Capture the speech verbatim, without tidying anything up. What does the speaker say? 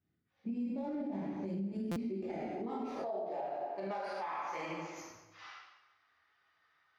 These body vaccines need to be kept much colder than most vaccines.